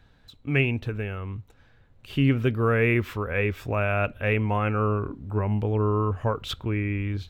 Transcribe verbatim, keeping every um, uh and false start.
mean to them. Key of the grave for A flat, A minor, grumbler, heart squeeze,